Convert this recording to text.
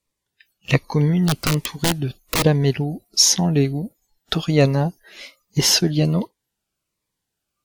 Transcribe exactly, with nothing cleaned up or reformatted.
La commune est entourée de Talamelo, San Leo, Toriana et Sogliano.